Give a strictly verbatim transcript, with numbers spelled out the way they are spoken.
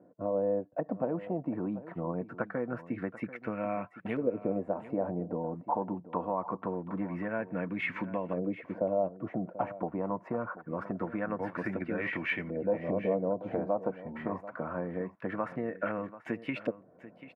Ale aj to prerušenie tých lík, no, je to taká jedna z tých vecí, ktorá neuveriteľne zasiahne do chodu toho, ako to bude vyzerať. Najbližší futbal v Angličku sa hrá, tuším, až po Vianociach. Vlastne do Vianoc v podstate day, tuším. No, no, to je dvadsaťšesť, hej, hej. Takže vlastne uh, chce tiež to